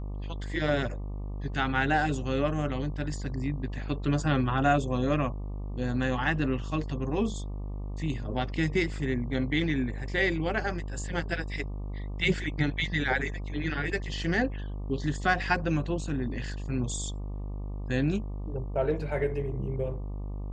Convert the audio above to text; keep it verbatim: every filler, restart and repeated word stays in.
تحط فيها بتاع معلقة صغيرة، لو انت لسه جديد بتحط مثلا معلقة صغيرة ما يعادل الخلطة بالرز فيها. وبعد كده تقفل الجنبين، اللي هتلاقي الورقة متقسمة تلات حتت، تقفل الجنبين اللي على ايدك اليمين وعلى ايدك الشمال، وتلفها لحد ما توصل للآخر في النص. فاهمني؟ انت اتعلمت الحاجات دي من مين بقى؟